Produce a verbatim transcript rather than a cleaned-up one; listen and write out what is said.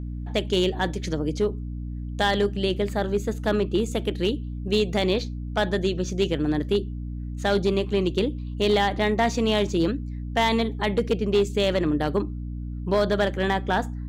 തെക്കയിൽ അധ്യക്ഷത വഹിച്ചു. Taluk legal services committee secretary V Dhanesh പദ്ധതി വിശദീകരണം നടത്തി. സൗജന്യ ക്ലിനിക്കിൽ എല്ലാ രണ്ടാം ശനിയാഴ്ചയും പാനൽ അഡ്വക്കേറ്റിന്റെ സേവനമുണ്ടാകും. ബോധവൽക്കരണ ക്ലാസ്